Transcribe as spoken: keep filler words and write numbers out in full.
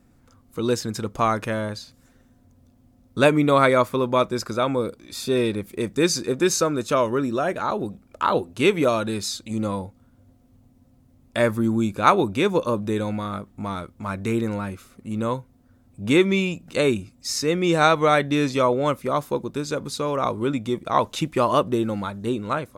for listening to the podcast. Let me know how y'all feel about this, because I'm a shit. If if this if this is something that y'all really like, I will I will give y'all this, you know, every week. I will give an update on my my my dating life, you know. Give me, hey, send me however ideas y'all want. If y'all fuck with this episode, I'll really give, I'll keep y'all updated on my dating life.